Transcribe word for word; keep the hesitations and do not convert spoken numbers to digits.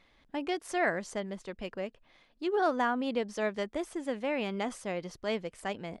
"My good sir," said Mister Pickwick, "you will allow me to observe that this is a very unnecessary display of excitement.